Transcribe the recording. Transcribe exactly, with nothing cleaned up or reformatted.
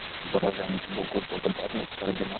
выражаем глубокую благодарность ордену